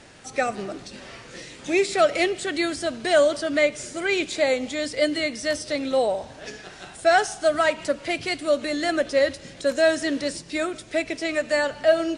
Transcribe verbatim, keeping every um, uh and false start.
Government. We shall introduce a bill to make three changes in the existing law. First, the right to picket will be limited to those in dispute picketing at their own